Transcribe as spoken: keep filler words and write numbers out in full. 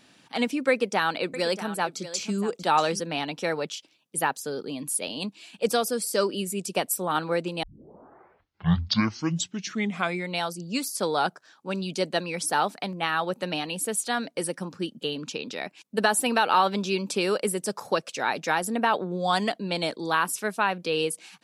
And if you break it down, it break really it down, comes out to really two dollars to two- a manicure, which is absolutely insane. It's also so easy to get salon-worthy nails. The difference between how your nails used to look when you did them yourself and now with the Mani system is a complete game changer. The best thing about Olive and June too is it's a quick dry. Dries in about one minute, lasts for five days,